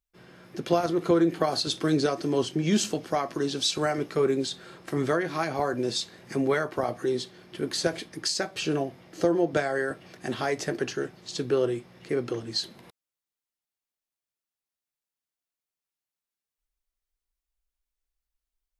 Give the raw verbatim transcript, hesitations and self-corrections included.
The plasma coating process brings out the most useful properties of ceramic coatings from very high hardness and wear properties to excep exceptional thermal barrier and high temperature stability capabilities.